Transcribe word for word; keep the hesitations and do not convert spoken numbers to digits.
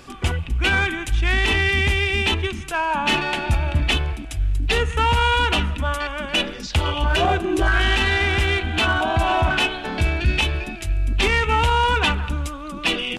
Girl, you change your style. This heart of mine, this heart of mine, no more. Give all I could.